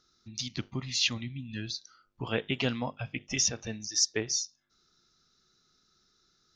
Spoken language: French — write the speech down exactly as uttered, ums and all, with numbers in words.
Dits de pollution lumineuse pourrait également affecter certaines espèces.